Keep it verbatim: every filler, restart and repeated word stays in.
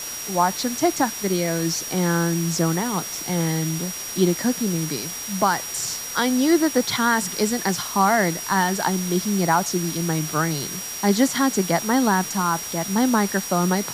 watch some TikTok videos and zone out and eat a cookie maybe. But I knew that the task isn't as hard as I'm making it out to be in my brain. I just had to get my laptop, get my microphone, my